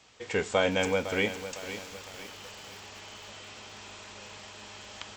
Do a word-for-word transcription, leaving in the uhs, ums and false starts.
Victor five nine one three.